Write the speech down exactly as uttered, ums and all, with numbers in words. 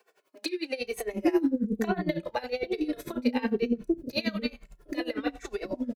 diwi leydi Sénégal kala nden ko ɓaleejo ina foti arde ƴeewde galle maccuɓe o